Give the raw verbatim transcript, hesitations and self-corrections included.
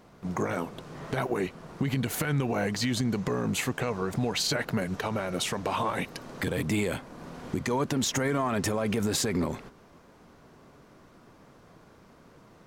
ground. That way, we can defend the wags using the berms for cover if more sec men come at us from behind. Good idea. We go at them straight on until I give the signal.